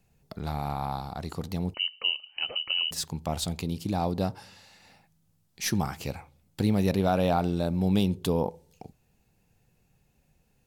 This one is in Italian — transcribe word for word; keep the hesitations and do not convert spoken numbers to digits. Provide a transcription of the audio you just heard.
la ricordiamo tutti, è scomparso anche Niki Lauda. Schumacher, prima di arrivare al momento